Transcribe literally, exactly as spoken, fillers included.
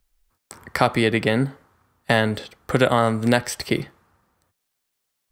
copy it again, and put it on the next key.